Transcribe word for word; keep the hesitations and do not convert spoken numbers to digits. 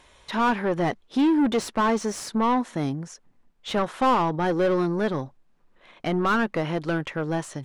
taught her that he who despises small things shall fall by little and little, and Monica had learnt her lesson.